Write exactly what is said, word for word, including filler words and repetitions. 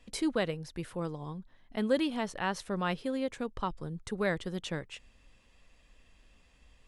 two weddings before long, and Liddy has asked for my heliotrope poplin to wear to the church.